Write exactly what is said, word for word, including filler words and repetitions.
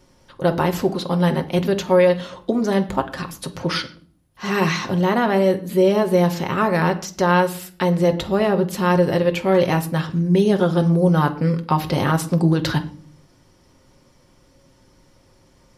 Oder bei Focus Online ein Advertorial, um seinen Podcast zu pushen. Und leider war er sehr, sehr verärgert, dass ein sehr teuer bezahltes Advertorial erst nach mehreren Monaten auf der ersten Google-Trend